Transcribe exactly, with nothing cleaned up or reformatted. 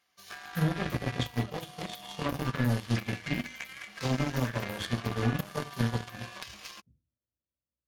Una de aquestes propostes serà portar els objectius del nombre per la ciutadania per compartir.